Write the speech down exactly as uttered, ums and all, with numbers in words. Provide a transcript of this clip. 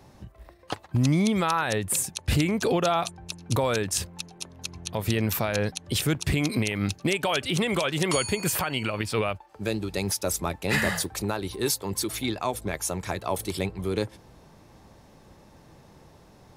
Niemals. Pink oder Gold? Auf jeden Fall. Ich würde Pink nehmen. Nee, Gold. Ich nehme Gold. Ich nehme Gold. Pink ist funny, glaube ich sogar. Wenn du denkst, dass Magenta zu knallig ist und zu viel Aufmerksamkeit auf dich lenken würde,